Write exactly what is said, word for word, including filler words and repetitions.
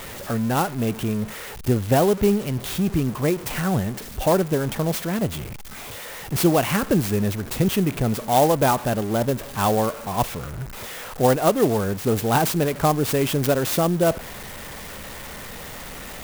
are not making developing and keeping great talent part of their internal strategy. And so what happens then is retention becomes all about that eleventh hour offer. Or in other words, those last minute conversations that are summed up